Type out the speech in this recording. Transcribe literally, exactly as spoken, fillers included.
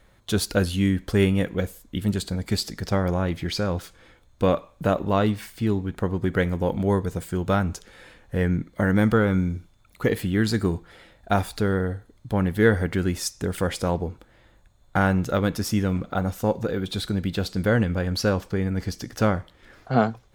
just as you playing it with even just an acoustic guitar live yourself, but that live feel would probably bring a lot more with a full band. Um, I remember um, quite a few years ago, after Bon Iver had released their first album, and I went to see them, and I thought that it was just going to be Justin Vernon by himself playing an acoustic guitar. Uh-huh.